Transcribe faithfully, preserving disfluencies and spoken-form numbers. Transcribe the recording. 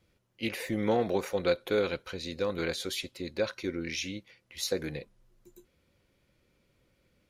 Il fut membre fondateur et président de la Société d'archéologie du Saguenay.